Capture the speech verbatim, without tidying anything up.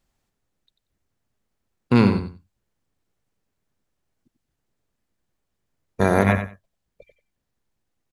อืมอ่า